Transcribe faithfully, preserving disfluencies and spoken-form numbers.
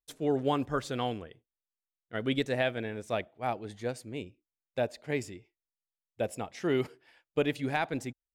for one person only. All right, we get to heaven and it's like, wow, it was just me. That's crazy. That's not true. But if you happen to